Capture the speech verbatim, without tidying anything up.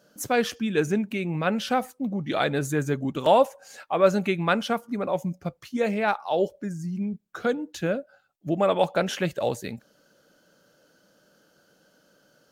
zwei Spiele sind gegen Mannschaften, gut, die eine ist sehr, sehr gut drauf, aber sind gegen Mannschaften, die man auf dem Papier her auch besiegen könnte, wo man aber auch ganz schlecht aussehen kann.